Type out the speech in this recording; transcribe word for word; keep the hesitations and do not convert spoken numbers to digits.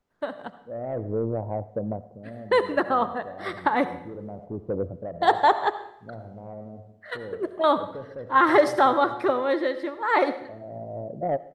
É, às vezes arrasta bacana, Não, ai, vira na cruz, cabeça pra baixo. Normal, né? Pô, eu não, tô certo. arrastar uma cama já é demais. É, não,